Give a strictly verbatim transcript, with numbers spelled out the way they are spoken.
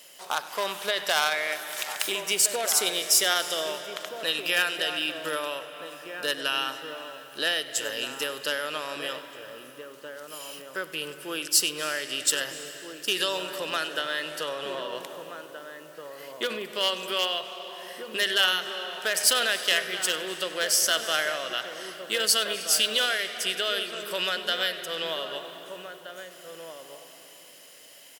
a completare il discorso iniziato nel grande libro della legge, il Deuteronomio, proprio in cui il Signore dice: ti do un comandamento nuovo. Io mi pongo nella persona che ha ricevuto questa parola. Io sono il Signore e ti do un comandamento nuovo.